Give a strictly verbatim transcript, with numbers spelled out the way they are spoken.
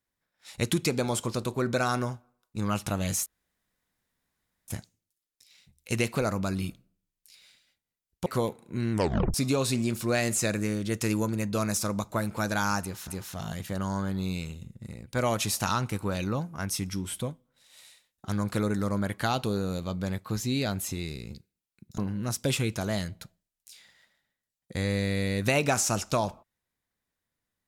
E tutti abbiamo ascoltato quel brano in un'altra veste. Ed è quella roba lì. Ecco, studiosi, gli influencer, gente di uomini e donne, sta roba qua inquadrati a fare i fenomeni. Eh, però ci sta anche quello, anzi è giusto. Hanno anche loro il loro mercato, va bene così, anzi una specie di talento. eh, Vegas al top,